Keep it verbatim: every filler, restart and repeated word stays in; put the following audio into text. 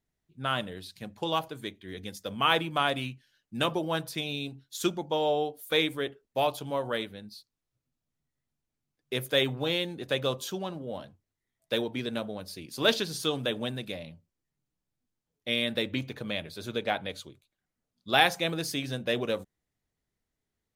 Niners can pull off the victory against the mighty, mighty number one team, Super Bowl favorite Baltimore Ravens, if they win, if they go two and one, they will be the number one seed. So let's just assume they win the game and they beat the Commanders. That's who they got next week. Last game of the season, they would have